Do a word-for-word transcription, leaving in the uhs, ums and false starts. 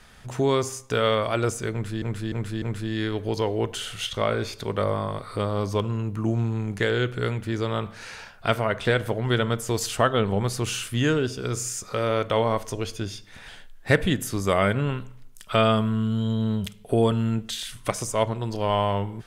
Kurs, der alles irgendwie, irgendwie, irgendwie, irgendwie rosa-rot streicht oder äh, Sonnenblumengelb irgendwie, sondern einfach erklärt, warum wir damit so strugglen, warum es so schwierig ist, äh, dauerhaft so richtig happy zu sein ähm, und was es auch mit unserer